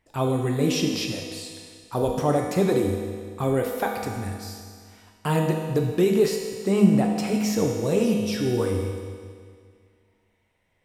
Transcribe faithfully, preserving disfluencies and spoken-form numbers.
our relationships, our productivity, our effectiveness. And the biggest thing that takes away joy